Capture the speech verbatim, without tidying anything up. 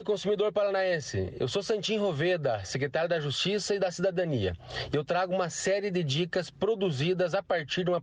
Consumidor paranaense, eu sou Santim Roveda, secretário da Justiça e da Cidadania. Eu trago uma série de dicas produzidas a partir de uma